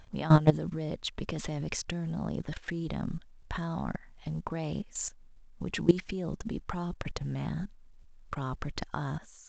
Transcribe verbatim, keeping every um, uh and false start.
We honor the rich because they have externally the freedom, power, and grace which we feel to be proper to man, proper to us.